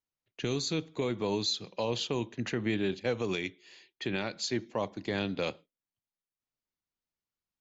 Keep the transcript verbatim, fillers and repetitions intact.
Joseph Goebbels also contributed heavily to Nazi propaganda.